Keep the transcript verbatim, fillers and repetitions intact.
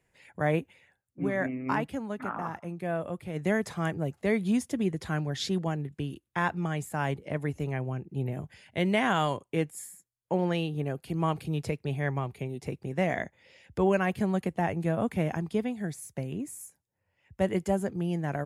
right? Where mm-hmm. I can look at that and go, okay, there are times, like there used to be the time where she wanted to be at my side, everything I want, you know, and now it's only, you know, can mom, can you take me here? Mom, can you take me there? But when I can look at that and go, okay, I'm giving her space, but it doesn't mean that our